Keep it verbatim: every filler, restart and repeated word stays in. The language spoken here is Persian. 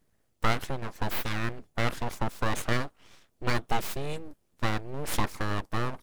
برخی نخستیان برخی خفاش‌ها مدرسین و موش خردمند